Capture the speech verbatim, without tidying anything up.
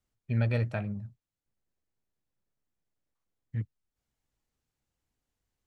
في مجال التعليم ده. م.